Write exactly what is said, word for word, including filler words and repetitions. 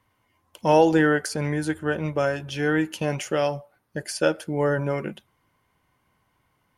All lyrics and music written by Jerry Cantrell, except where noted.